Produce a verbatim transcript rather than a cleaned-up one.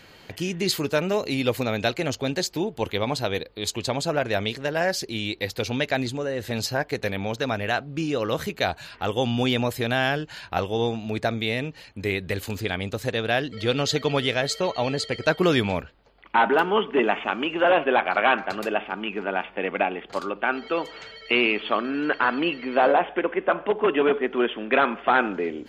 Aquí disfrutando y lo fundamental que nos cuentes tú, porque vamos a ver, escuchamos hablar de amígdalas y esto es un mecanismo de defensa que tenemos de manera biológica, algo muy emocional, algo muy también de, del funcionamiento cerebral. Yo no sé cómo llega esto a un espectáculo de humor. Hablamos de las amígdalas de la garganta, no de las amígdalas cerebrales. Por lo tanto, eh, son amígdalas, pero que tampoco yo veo que tú eres un gran fan del,